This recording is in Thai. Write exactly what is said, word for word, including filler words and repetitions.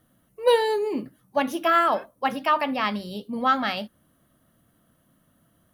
มึงวันที่เก้าวันที่เก้ากันยานี้มึงว่างไหม